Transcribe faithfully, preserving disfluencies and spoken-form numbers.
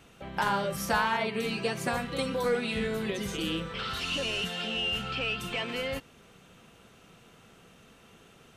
Outside, we got something for you to see. Take me, take them this.